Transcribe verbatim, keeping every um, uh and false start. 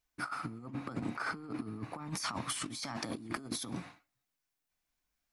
和本科鹅观草属下的一个种。